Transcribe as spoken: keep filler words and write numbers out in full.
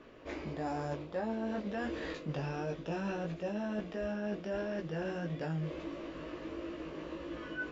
Да, да, да, да, да, да, да, да, да, да.